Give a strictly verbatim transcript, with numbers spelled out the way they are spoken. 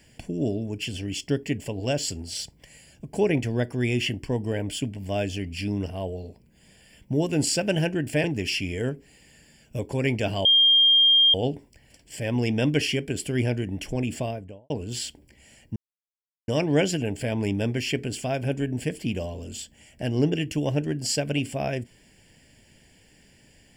pool, which is restricted for lessons, according to Recreation Program Supervisor June Howell. More than seven hundred families this year, according to Howell. Family membership is three hundred twenty-five dollars. Non-resident family membership is five hundred fifty dollars and limited to one hundred seventy-five dollars.